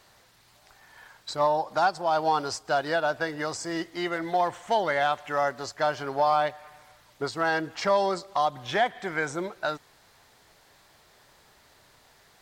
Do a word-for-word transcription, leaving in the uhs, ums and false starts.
So that's why I want to study it. I think you'll see even more fully after our discussion why Miz Rand chose objectivism as